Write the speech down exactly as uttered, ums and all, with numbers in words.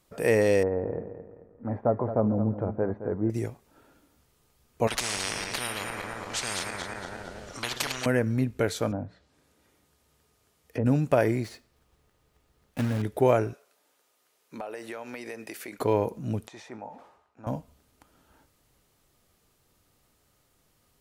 Eh, me está costando mucho hacer este vídeo. Porque, claro, o sea, ver que mueren mil personas en un país en el cual, vale, yo me identifico muchísimo, ¿no?